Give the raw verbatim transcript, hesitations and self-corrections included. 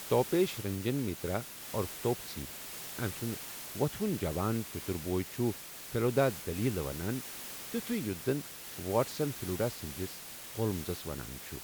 توپیش رنجن مِترا عرف توپسی، أمۍ سُنٛد ووتھوُن جوان پِتُر بوے چھُ فیلودا دٔلیٖلہٕ ونان تِتھُے یُتھ زن واٹسن فیلودا سٕنٛدِس ہولمزس ونان چھُ۔